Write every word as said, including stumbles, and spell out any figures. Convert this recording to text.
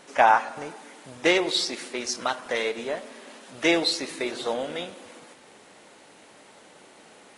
carne, Deus se fez matéria, Deus se fez homem,